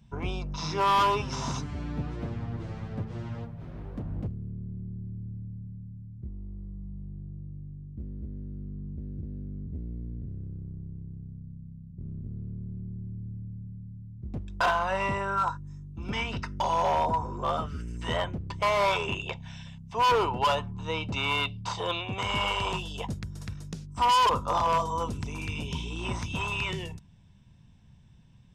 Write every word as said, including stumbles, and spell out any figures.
Rejoice. I'll make all of them pay for what they did to me, for all of these years.